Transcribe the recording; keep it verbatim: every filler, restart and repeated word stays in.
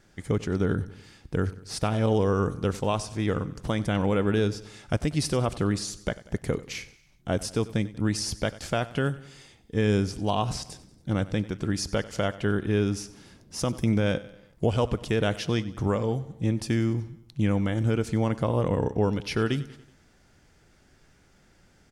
coach or their their style or their philosophy or playing time or whatever it is, I think you still have to respect the coach. I still think the respect factor is lost, and I think that the respect factor is something that will help a kid actually grow into, you know, manhood, if you want to call it, or, or maturity.